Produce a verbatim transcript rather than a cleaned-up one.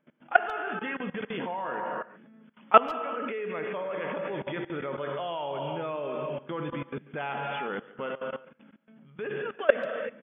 I thought this game was going to be hard. I looked at the game and I saw like a couple of gifts and I was like, oh no, this is going to be disastrous. But this is like,